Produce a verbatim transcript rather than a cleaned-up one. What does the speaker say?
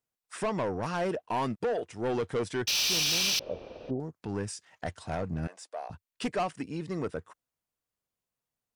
From a ride on Bolt roller coaster to a moment of pure bliss at Cloud nine Spa. Kick off the evening with a